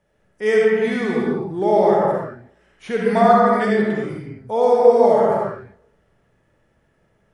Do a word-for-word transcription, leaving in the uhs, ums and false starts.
If you, Lord, should mark iniquity, O Lord,